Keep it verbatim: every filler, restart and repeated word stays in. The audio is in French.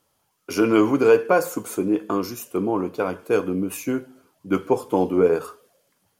Je ne voudrais pas soupçonner injustement le caractère de Monsieur de Portenduère.